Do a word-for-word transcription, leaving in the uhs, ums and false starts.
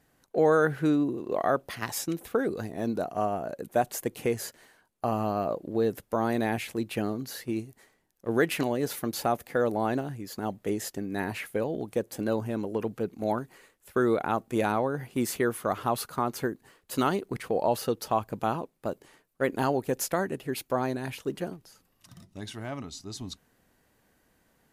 or who are passing through. And uh, that's the case uh, with Brian Ashley Jones. He originally is from South Carolina. He's now based in Nashville. We'll get to know him a little bit more throughout the hour. He's here for a house concert tonight, which we'll also talk about. But right now we'll get started. Here's Brian Ashley Jones. Thanks for having us. This one's